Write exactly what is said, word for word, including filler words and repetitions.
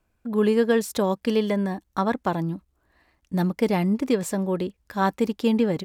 ഗുളികകൾ സ്റ്റോക്കിലില്ലെന്ന് അവർ പറഞ്ഞു. നമുക്ക് രണ്ട് ദിവസം കൂടി കാത്തിരിക്കേണ്ടി വരും.